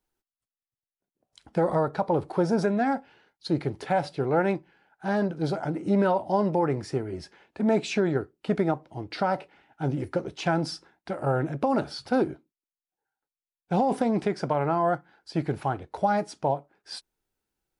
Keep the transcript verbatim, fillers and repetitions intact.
There are a couple of quizzes in there, so you can test your learning, and there's an email onboarding series to make sure you're keeping up on track and that you've got the chance to earn a bonus too. The whole thing takes about an hour, so you can find a quiet spot,